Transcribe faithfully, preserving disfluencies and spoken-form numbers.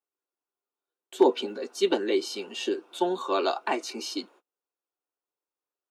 作品的基本类型是综合了爱情戏